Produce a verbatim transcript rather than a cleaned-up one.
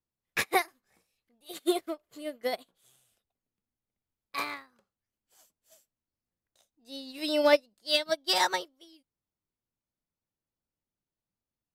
Do you feel good? Ow. Do you really want to gamma get on my face?